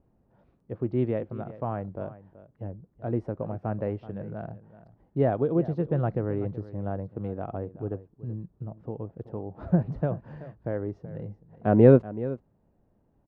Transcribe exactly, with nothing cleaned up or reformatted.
If we deviate from that, fine, but you know, at least I've got my foundation in there. Yeah, which has just been like a really interesting learning for me that I would have n- not thought of at all until very recently. And the other, and the other